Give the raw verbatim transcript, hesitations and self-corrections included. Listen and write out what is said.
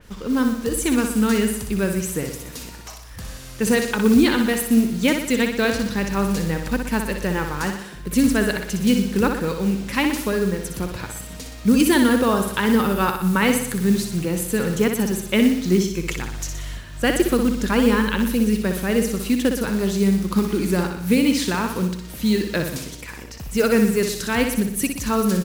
auch immer ein bisschen was Neues über sich selbst erfährt. Deshalb abonniere am besten jetzt direkt Deutschland dreitausend in der Podcast-App deiner Wahl bzw. aktiviere die Glocke, um keine Folge mehr zu verpassen. Luisa Neubauer ist eine eurer meistgewünschten Gäste und jetzt hat es endlich geklappt. Seit sie vor gut drei Jahren anfing, sich bei Fridays for Future zu engagieren, bekommt Luisa wenig Schlaf und viel Öffentlichkeit. Sie organisiert Streiks mit zigtausenden